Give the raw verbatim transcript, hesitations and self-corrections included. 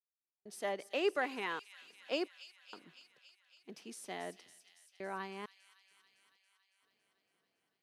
and said, Abraham, Abraham. And he said, here I am.